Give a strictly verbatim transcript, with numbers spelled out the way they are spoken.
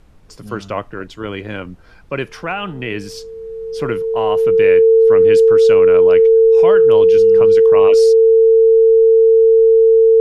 it's the first mm. Doctor, it's really him. But if Troughton is sort of off a bit from his persona, like Hartnell just comes across